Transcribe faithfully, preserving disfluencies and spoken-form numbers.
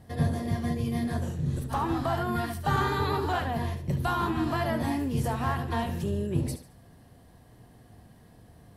Another never need another. If I'm butter, if I'm butter, if I'm butter, then he's a hot knife. He makes